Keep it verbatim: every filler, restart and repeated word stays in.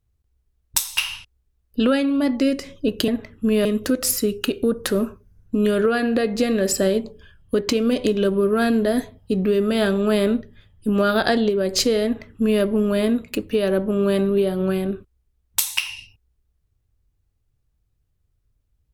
Lweny madit I kind Hutu Tutsi ki Hutu nyo Rwanda Genocide otimme I lobo Rwanda I dwe me ang'wen I mwaka alip acel mia abung'wen ki pyera abung'wen wi ang'wen.